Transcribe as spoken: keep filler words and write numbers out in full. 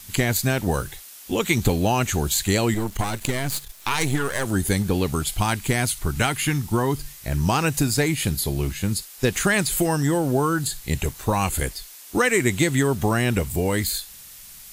Podcast Network. Looking to launch or scale your podcast? I Hear Everything delivers podcast production, growth, and monetization solutions that transform your words into profit. Ready to give your brand a voice?